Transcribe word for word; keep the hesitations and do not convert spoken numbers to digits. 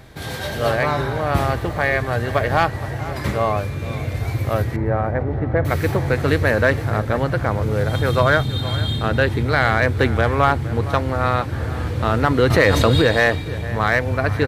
Rồi anh cũng uh, chúc hai em là như vậy ha. Rồi Ờ, thì uh, em cũng xin phép là kết thúc cái clip này ở đây. À, cảm ơn tất cả mọi người đã theo dõi. À, đây chính là em Tình và em Loan, một trong uh, uh, năm đứa trẻ sống vỉa hè mà em cũng đã chia